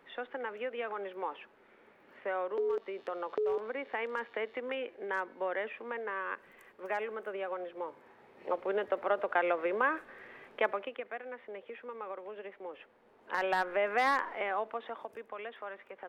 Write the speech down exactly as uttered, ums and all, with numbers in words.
ώστε να βγει ο διαγωνισμός. Θεωρούμε ότι τον Οκτώβρη θα είμαστε έτοιμοι να μπορέσουμε να βγάλουμε το διαγωνισμό, όπου είναι το πρώτο καλό βήμα, και από εκεί και πέρα να συνεχίσουμε με γοργούς ρυθμούς. Αλλά βέβαια, ε, όπως έχω πει πολλές φορές και θα